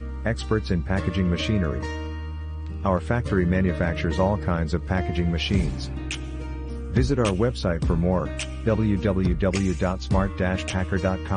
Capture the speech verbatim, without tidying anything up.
Experts in packaging machinery. Our factory manufactures all kinds of packaging machines. Visit our website for more, w w w dot smart dash packer dot com.